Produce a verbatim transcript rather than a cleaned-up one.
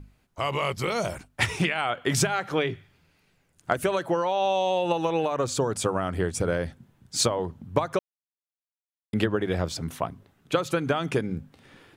How about that? Yeah, exactly. I feel like we're all a little out of sorts around here today. So buckle and get ready to have some fun. Justin Duncan